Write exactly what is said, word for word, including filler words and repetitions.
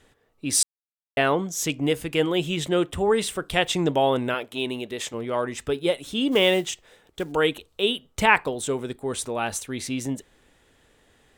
He's down significantly. He's notorious for catching the ball and not gaining additional yardage, but yet he managed to break eight tackles over the course of the last three seasons.